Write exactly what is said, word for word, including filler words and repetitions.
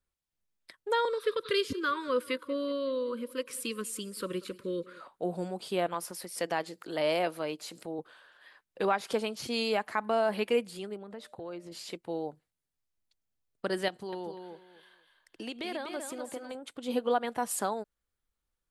Não, não fico triste, não. Eu fico reflexiva, assim, sobre, tipo, o rumo que a nossa sociedade leva e, tipo, eu acho que a gente acaba regredindo em muitas coisas, tipo, por exemplo, liberando, assim, não tendo nenhum tipo de regulamentação.